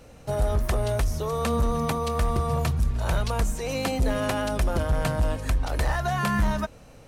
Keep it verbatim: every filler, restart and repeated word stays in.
So I'm a sinner, man. I'll never ever